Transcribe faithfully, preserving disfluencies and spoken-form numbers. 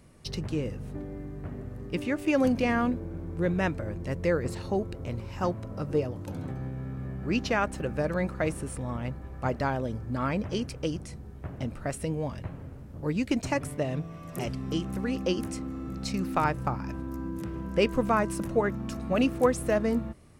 to give. If you're feeling down, remember that there is hope and help available. Reach out to the Veteran Crisis Line by dialing nine eight eight and pressing one, or you can text them at eight three eight, two five five. They provide support twenty-four seven,